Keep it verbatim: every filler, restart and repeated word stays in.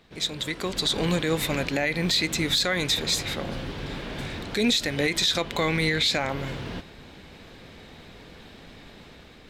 Is ontwikkeld als onderdeel van het Leiden City of Science Festival. Kunst en wetenschap komen hier samen.